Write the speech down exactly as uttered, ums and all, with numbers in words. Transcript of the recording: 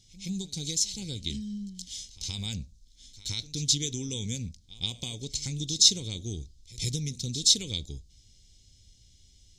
행복하게 살아가길. 음. 다만 가끔 집에 놀러오면 아빠하고 당구도 치러 가고 배드민턴도 치러 가고